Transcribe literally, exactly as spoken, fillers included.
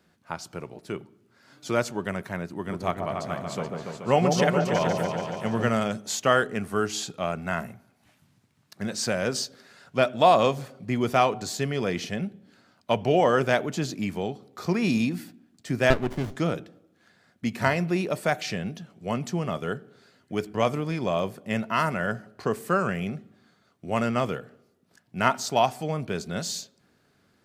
hospitable too. So that's what we're going to kind of we're going to talk about tonight. So Romans chapter twelve, and we're going to start in verse uh, nine, and it says, "Let love be without dissimulation, abhor that which is evil, cleave to that which is good. Be kindly affectioned one to another with brotherly love and honor, preferring one another, not slothful in business,